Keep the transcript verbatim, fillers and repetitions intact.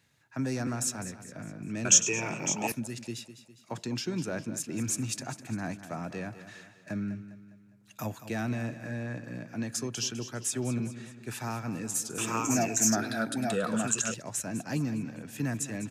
haben wir Jan Marsalek, ein Mensch, der offensichtlich auch den schönen Seiten des Lebens nicht abgeneigt war, der ähm, auch gerne äh, an exotische Lokationen gefahren ist, äh, Urlaub gemacht hat, der offensichtlich auch seinen eigenen äh, finanziellen